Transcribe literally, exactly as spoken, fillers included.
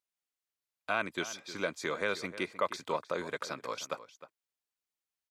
Äänitys Silenzio Helsinki kaksituhattayhdeksäntoista.